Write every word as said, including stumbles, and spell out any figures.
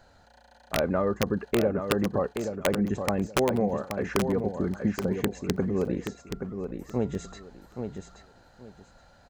I have now recovered eight out of thirty parts. If I can just find four more, I should be able to increase my ship's capabilities. Let me just, let me just, let me just...